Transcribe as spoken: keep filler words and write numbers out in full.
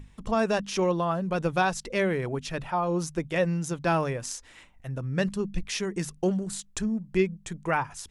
Apply that shoreline by the vast area which had housed the Gens of Dalius, and the mental picture is almost too big to grasp.